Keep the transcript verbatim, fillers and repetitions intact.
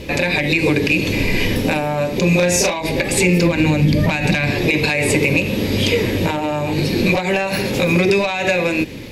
ಪಾತ್ರ ಹಳ್ಳಿ ಹುಡುಗಿ, ತುಂಬ ಸಾಫ್ಟ್ ಸಿಂಧು ಅನ್ನುವಂಥ ಪಾತ್ರ ನಿಭಾಯಿಸಿದ್ದೀನಿ. ಬಹಳ ಮೃದುವಾದ ಒಂದು